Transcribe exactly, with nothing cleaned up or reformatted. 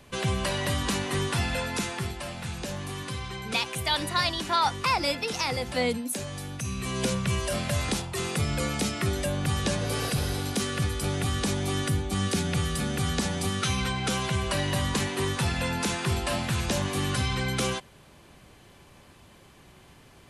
Next on Tiny Pop, Ella the elephant.